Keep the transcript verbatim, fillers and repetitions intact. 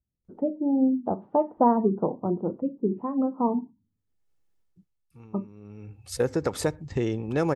thích đọc sách ra thì cậu còn sở thích gì khác nữa không? Uhm, sở thích đọc sách thì nếu mà